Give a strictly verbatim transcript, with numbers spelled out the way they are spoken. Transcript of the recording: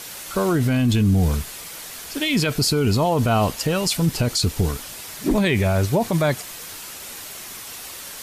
Crow Revenge, and more. Today's episode is all about Tales from Tech Support. Well, hey guys, welcome back.